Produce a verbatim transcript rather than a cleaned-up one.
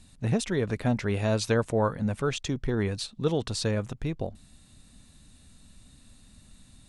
The history of the country has, therefore, in the first two periods, little to say of the people.